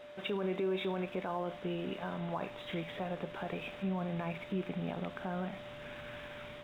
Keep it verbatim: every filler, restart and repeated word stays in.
What you want to do is you want to get all of the um, white streaks out of the putty. You want a nice even yellow color.